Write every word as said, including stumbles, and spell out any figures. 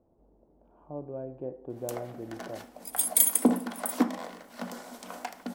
How do I get to Jalan Jelita?